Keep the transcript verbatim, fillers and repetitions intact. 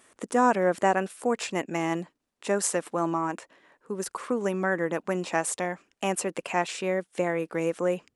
the daughter of that unfortunate man, Joseph Wilmot, who was cruelly murdered at Winchester," answered the cashier very gravely.